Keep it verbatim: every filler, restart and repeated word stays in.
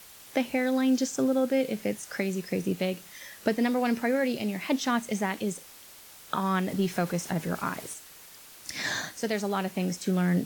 the hairline just a little bit if it's crazy, crazy big. But the number one priority in your headshots is that is on the focus of your eyes. So there's a lot of things to learn